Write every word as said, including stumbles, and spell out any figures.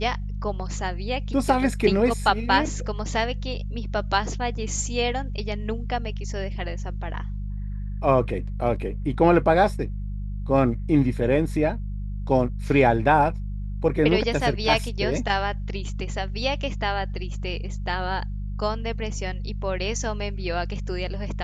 ella, como sabía que Tú sabes que no tengo es papás, cierto. como sabe que mis papás fallecieron, ella nunca me quiso dejar desamparada. Ok, ok. ¿Y cómo le pagaste? Con indiferencia, con frialdad, porque Pero nunca ella te sabía que yo acercaste. estaba triste, sabía que estaba triste, estaba con depresión y por eso me envió a que estudie a los Estados